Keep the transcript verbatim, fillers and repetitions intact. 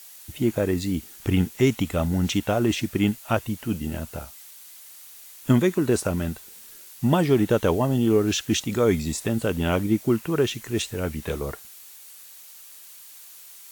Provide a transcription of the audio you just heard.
fiecare zi, prin etica muncii tale și prin atitudinea ta. În Vechiul Testament, majoritatea oamenilor își câștigau existența din agricultură și creșterea vitelor.